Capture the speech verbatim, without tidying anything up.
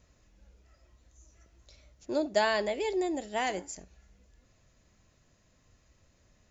ну да наверное нравится